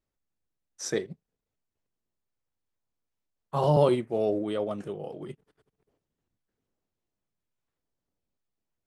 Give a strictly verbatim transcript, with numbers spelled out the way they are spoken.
Sí. Ay, Bowie, aguante Bowie.